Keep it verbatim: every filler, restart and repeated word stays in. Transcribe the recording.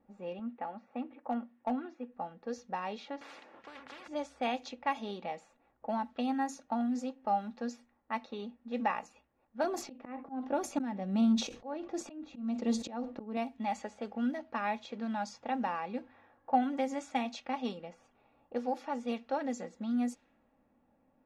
Fazer, então, sempre com onze pontos baixos por dezessete carreiras, com apenas onze pontos aqui de base. Vamos ficar com aproximadamente oito centímetros de altura nessa segunda parte do nosso trabalho, com dezessete carreiras. Eu vou fazer todas as minhas